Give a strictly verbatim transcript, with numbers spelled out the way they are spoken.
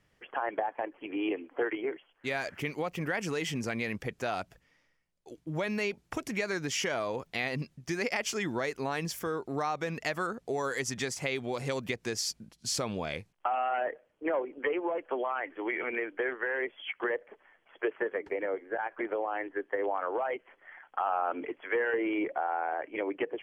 first time back on T V in thirty years. Yeah, well, congratulations on getting picked up. When they put together the show, and do they actually write lines for Robin ever, or is it just, hey, well, he'll get this some way? Uh, no, they write the lines. We, I mean, they're very script specific. They know exactly the lines that they want to write. Um, it's very, uh, you know, we get the